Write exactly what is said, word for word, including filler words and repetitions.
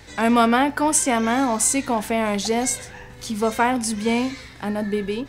Un moment, consciemment, on sait qu'on fait un geste qui va faire du bien à notre bébé.